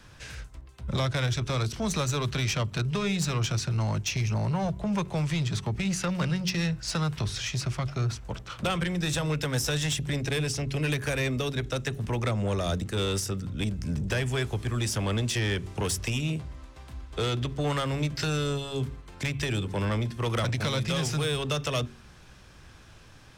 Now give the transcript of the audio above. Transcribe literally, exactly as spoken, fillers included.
la care așteptăm răspuns la zero trei șapte doi zero șase nouă cinci nouă nouă. Cum vă convingeți copiii să mănânce sănătos și să facă sport? Da, am primit deja multe mesaje și printre ele sunt unele care îmi dau dreptate cu programul ăla, adică să îi dai voie copilului să mănânce prostii după un anumit criteriu, după un anumit program. Adică la tine sunt... o dată la